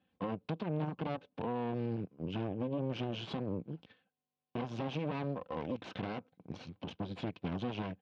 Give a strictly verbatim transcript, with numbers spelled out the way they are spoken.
toto mnohokrát, že vidím, že, že som, ja zažívam x krát z pozície kňaza, že